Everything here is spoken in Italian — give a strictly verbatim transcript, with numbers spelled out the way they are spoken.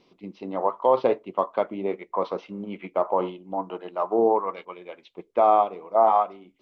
ti insegna qualcosa e ti fa capire che cosa significa poi il mondo del lavoro, regole da rispettare, orari,